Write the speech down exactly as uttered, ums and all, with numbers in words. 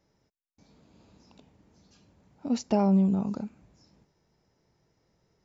устал немного